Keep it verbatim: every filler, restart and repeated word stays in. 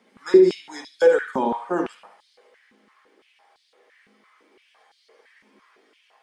Maybe we'd better call Herman.